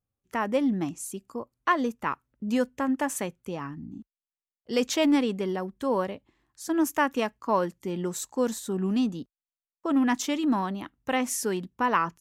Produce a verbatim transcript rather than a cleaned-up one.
del Messico all'età di ottantasette anni. Le ceneri dell'autore sono state accolte lo scorso lunedì con una cerimonia presso il Palazzo